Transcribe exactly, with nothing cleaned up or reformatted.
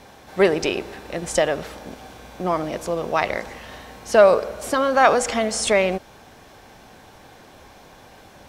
really deep instead of normally it's a little bit wider. So some of that was kind of strained.